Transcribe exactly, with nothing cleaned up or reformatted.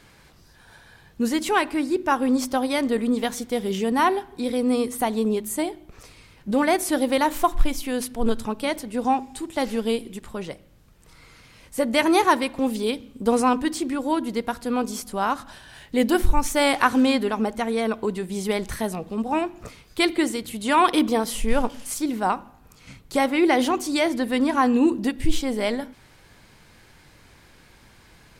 Nous étions accueillis par une historienne de l'université régionale, Irénée Salieniece, dont l'aide se révéla fort précieuse pour notre enquête durant toute la durée du projet. Cette dernière avait convié, dans un petit bureau du département d'histoire, les deux Français armés de leur matériel audiovisuel très encombrant, quelques étudiants et bien sûr Sylva, qui avait eu la gentillesse de venir à nous depuis chez elle.